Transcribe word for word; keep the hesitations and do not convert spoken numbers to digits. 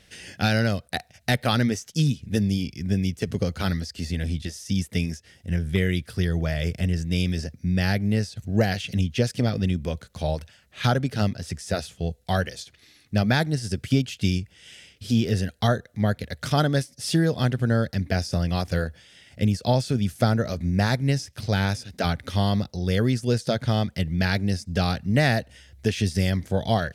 I don't know, economist-y than the than the typical economist, because, you know, he just sees things in a very clear way. And his name is Magnus Resch, and he just came out with a new book called How to Become a Successful Artist. Now, Magnus is a P H D. He is an art market economist, serial entrepreneur, and best-selling author. And he's also the founder of Magnus Class dot com, Larry's List dot com, and Magnus dot net, the Shazam for art.